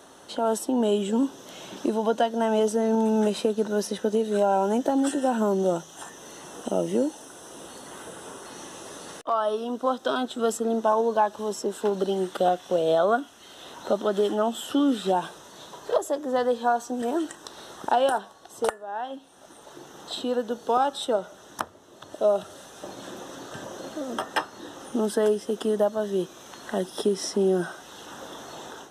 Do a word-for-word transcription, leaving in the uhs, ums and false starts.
Deixar assim mesmo. E vou botar aqui na mesa e mexer aqui pra vocês poderem ver, ó. Ela nem tá muito agarrando, ó. Ó, viu? Ó, é importante você limpar o lugar que você for brincar com ela, pra poder não sujar. Se você quiser deixar ela assim mesmo, aí, ó, você vai, tira do pote, ó. Ó. Não sei se aqui dá pra ver. Aqui assim, ó.